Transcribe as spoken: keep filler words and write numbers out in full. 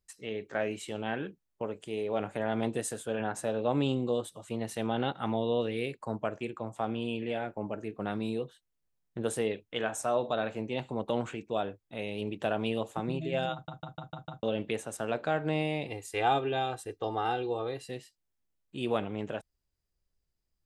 eh, tradicional, porque, bueno, generalmente se suelen hacer domingos o fines de semana a modo de compartir con familia, compartir con amigos. Entonces, el asado para Argentina es como todo un ritual, eh, invitar amigos, familia, todo empieza a hacer la carne, eh, se habla, se toma algo a veces, y bueno, mientras